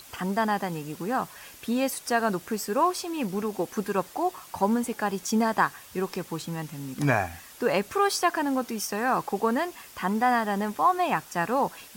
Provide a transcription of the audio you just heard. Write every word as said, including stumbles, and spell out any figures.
단단하다는 얘기고요. B의 숫자가 높을수록 심이 무르고 부드럽고 검은 색깔이 진하다. 이렇게 보시면 됩니다. 네. 또 F로 시작하는 것도 있어요. 그거는 단단하다는 펌의 약자로